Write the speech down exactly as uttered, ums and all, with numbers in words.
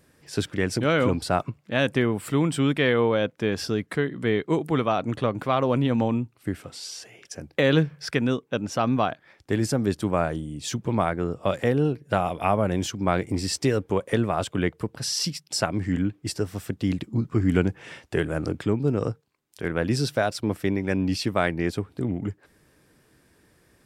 Så skulle de altså klumpe sammen. Ja, det er jo fluens udgave at uh, sidde i kø ved Åboulevarden klokken kvart over ni om morgenen. Fy for satan. Alle skal ned ad den samme vej. Det er ligesom, hvis du var i supermarkedet, og alle, der arbejder inde i supermarkedet, insisterede på, at alle varer skulle lægge på præcis den samme hylde, i stedet for at fordele det ud på hylderne. Det ville være noget klumpet noget. Det ville være lige så svært som at finde en eller anden nichevej i Netto. Det er umuligt.